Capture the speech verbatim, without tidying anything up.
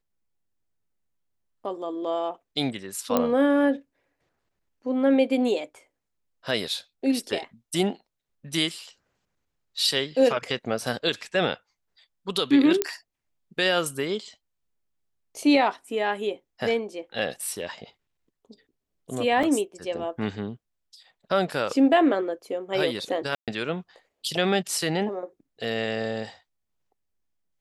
Allah Allah. İngiliz falan. Bunlar bunlar medeniyet. Hayır. İşte Ülke. din, dil, şey fark Irk. etmez. Ha, ırk değil mi? Bu da Hı bir hı. ırk. Beyaz değil. Siyah, siyahi. Heh, Zenci. evet siyahi. Buna Siyahi pas miydi dedim. cevap? Hı hı. Kanka Şimdi ben mi anlatıyorum? Hayır, hayır sen. devam ediyorum. Kilometrenin Tamam. eee